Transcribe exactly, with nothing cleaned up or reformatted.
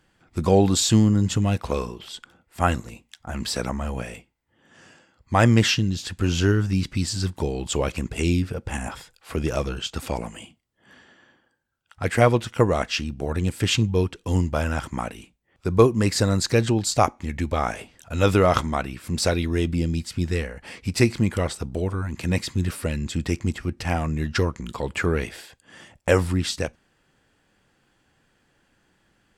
The gold is soon into my clothes. Finally, I'm set on my way. My mission is to preserve these pieces of gold so I can pave a path for the others to follow me. I travel to Karachi, boarding a fishing boat owned by an Ahmadi. The boat makes an unscheduled stop near Dubai. Another Ahmadi from Saudi Arabia meets me there. He takes me across the border and connects me to friends who take me to a town near Jordan called Turaif. Every step